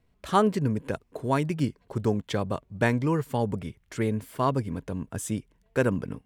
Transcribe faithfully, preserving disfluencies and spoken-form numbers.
ꯊꯥꯡꯖ ꯅꯨꯃꯤꯠꯇ ꯈ꯭ꯋꯥꯏꯗꯒꯤ ꯈꯨꯗꯣꯡꯆꯥꯕ ꯕꯦꯡꯒꯂꯣꯔ ꯐꯥꯎꯕꯒꯤ ꯇ꯭ꯔꯦꯟ ꯐꯥꯕꯒꯤ ꯃꯇꯝ ꯑꯁꯤ ꯀꯔꯝꯕꯅꯣ?